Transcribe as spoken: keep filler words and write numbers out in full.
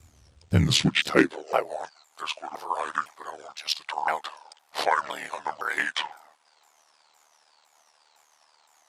And the switch type I want. There's quite a variety, but I want just to turn out finally on number eight.